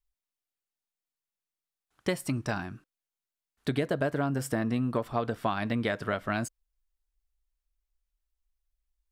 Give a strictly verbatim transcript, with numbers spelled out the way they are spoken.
Testing time. To get a better understanding of how the find and get reference